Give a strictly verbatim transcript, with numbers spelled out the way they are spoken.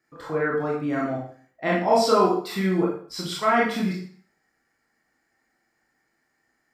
Twitter, Blake B. Emel, and also to subscribe to the